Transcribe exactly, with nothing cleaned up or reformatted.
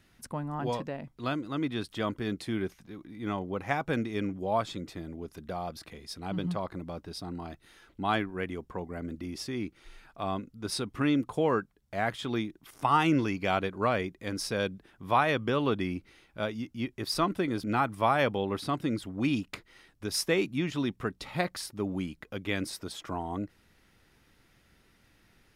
What's going on well, today? Let me, let me just jump into, to th- you know, what happened in Washington with the Dobbs case. And I've mm-hmm. been talking about this on my, my radio program in D C Um, the Supreme Court actually finally got it right and said viability, uh, you, you, if something is not viable or something's weak, the state usually protects the weak against the strong.